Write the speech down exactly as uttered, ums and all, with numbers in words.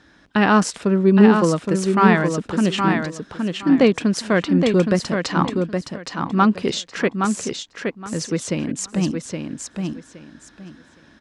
I asked for the removal of this friar as a punishment, as a punishment, and they transferred him to a better town, to a better town. Monkish tricks, monkish tricks, as we say in Spain. As we say in Spain.